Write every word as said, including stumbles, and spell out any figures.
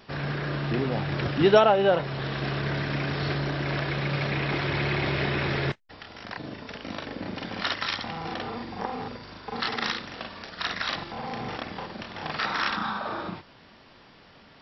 इधर आ इधर